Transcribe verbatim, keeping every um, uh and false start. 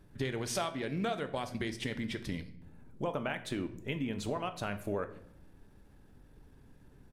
Data Wasabi, another Boston-based championship team. Welcome back to Indians warm-up time for